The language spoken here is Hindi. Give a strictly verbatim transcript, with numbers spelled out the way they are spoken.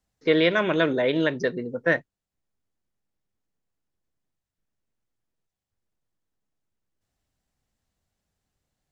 के लिए ना मतलब लाइन लग जाती थी, पता है।